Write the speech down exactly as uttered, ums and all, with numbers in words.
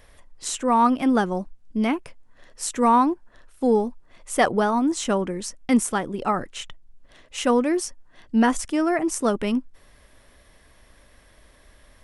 Strong and level. Neck. Strong, full, set well on the shoulders, and slightly arched. Shoulders. Muscular and sloping.